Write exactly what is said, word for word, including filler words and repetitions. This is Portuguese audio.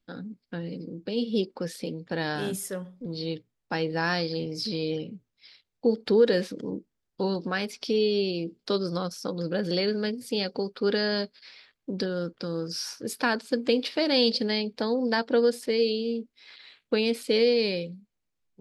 Ah, é bem rico, assim, para Isso. de paisagens, de culturas. o- Por mais que todos nós somos brasileiros, mas assim, a cultura do- dos estados é bem diferente, né? Então dá para você ir conhecer